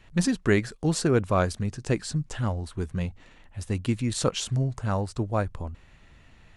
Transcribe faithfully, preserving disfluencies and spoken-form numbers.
Missus Briggs also advised me to take some towels with me, as they give you such small towels to wipe on.